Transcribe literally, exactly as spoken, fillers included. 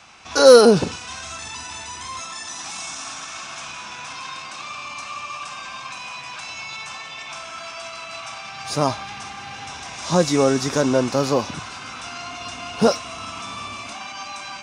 Ugh.さあ、始まる時間なんだぞ。はっ。